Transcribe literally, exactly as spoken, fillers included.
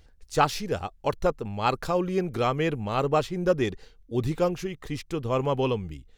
চাষিরা অর্থাৎ মারখাওলিয়েন গ্রামের মার বাসিন্দাদের অধিকাংশই খ্রিষ্ট ধর্মাবলম্বী